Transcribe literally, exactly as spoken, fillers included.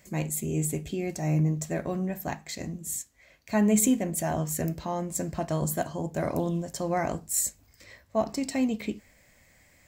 might see as they peer down into their own reflections? Can they see themselves in ponds and puddles that hold their own little worlds? What do tiny creatures